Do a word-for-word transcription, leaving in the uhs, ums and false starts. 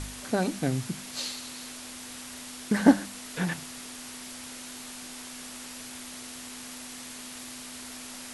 ครั้งหนึ่ง